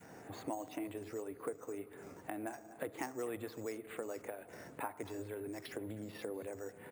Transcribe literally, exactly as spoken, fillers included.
small changes really quickly, and that I can't really just wait for like a packages or the next release or whatever.